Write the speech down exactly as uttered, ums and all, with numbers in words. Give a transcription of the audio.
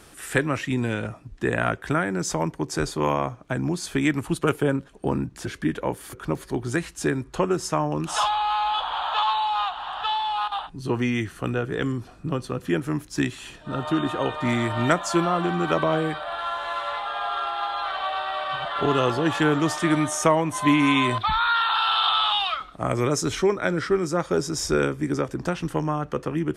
Fanmaschine, der kleine Soundprozessor, ein Muss für jeden Fußballfan und spielt auf Knopfdruck sechzehn tolle Sounds. Sowie von der W M neunzehnhundertvierundfünfzig natürlich auch die Nationalhymne dabei. Oder solche lustigen Sounds wie... Also das ist schon eine schöne Sache. Es ist, wie gesagt, im Taschenformat, Batteriebetrieb.